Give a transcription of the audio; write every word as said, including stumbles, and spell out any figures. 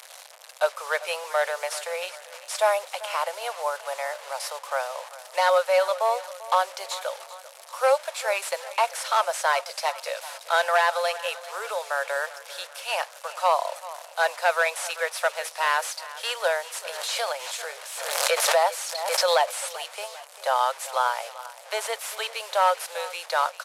A gripping murder mystery starring Academy Award winner Russell Crowe. Now available on digital. Crowe portrays an ex-homicide detective unraveling a brutal murder he can't recall. Uncovering secrets from his past, he learns a chilling truth. It's best to let sleeping dogs lie. Visit sleeping dogs movie dot com.